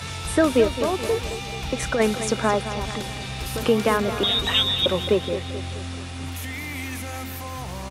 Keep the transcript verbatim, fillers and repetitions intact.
Sylvia Fulton? Exclaimed the surprised captain, looking down at the little figure.